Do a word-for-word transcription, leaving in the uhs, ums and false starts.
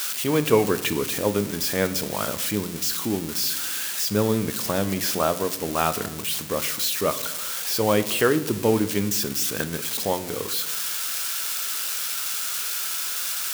He went over to it, held it in his hands a while, feeling its coolness, smelling the clammy slaver of the lather in which the brush was struck. So I carried the boat of incense and its clongos.